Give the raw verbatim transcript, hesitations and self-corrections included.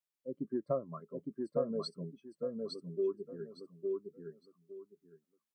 Thank you for your time, Michael. Thank you for your time, Michael. Very nice to meet you. Very nice to meet you. Look forward to hearing. Look forward to hearing. Look forward to hearing.